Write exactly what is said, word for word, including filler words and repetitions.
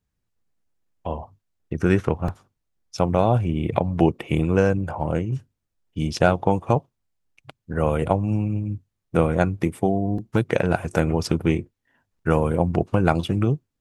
Ồ, thì tôi tiếp tục ha. Sau đó thì ông Bụt hiện lên hỏi vì sao con khóc. Rồi ông, rồi anh tỷ phu mới kể lại toàn bộ sự việc. Rồi ông Bụt mới lặn xuống nước.